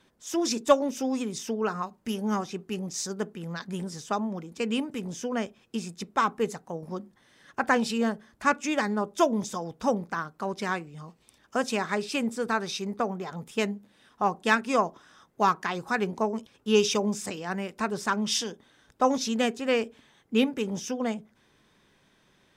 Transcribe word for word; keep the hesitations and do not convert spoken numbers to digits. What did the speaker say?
书是总书迄个书啦吼，平吼是平池的平啦，林是双木林。这林炳书呢，伊是一百八十公分啊，但是呢，他居然哦重手痛打高嘉瑜哦，而且还限制他的行动两天哦，惊叫外界发现讲伊的伤势安尼，他的伤势。当时呢，这个林炳书呢，